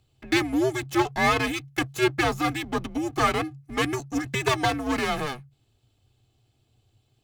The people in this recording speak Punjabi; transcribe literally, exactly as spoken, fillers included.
ਦੇ ਮੂੰਹ ਵਿੱਚੋਂ ਆ ਰਹੀ ਕੱਚੇ ਪਿਆਜ਼ਾਂ ਦੀ ਬਦਬੂ ਕਾਰਨ ਮੈਨੂੰ ਉਲਟੀ ਦਾ ਮਨ ਹੋ ਰਿਹਾ ਹੈ।